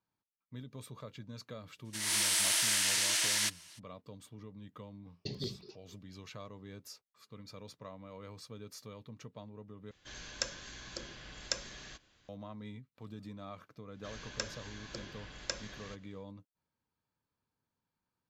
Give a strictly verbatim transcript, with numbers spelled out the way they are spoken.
Milí poslucháči, dneska v štúdiu sme s Martinom Horvátom, bratom, služobníkom z Ozby zo Šároviec, s ktorým sa rozprávame o jeho svedectve, o tom, čo pán urobil v o mami po dedinách, ktoré ďaleko presahujú tento mikroregión.